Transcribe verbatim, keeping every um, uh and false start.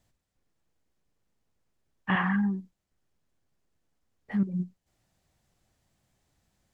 Ah, también.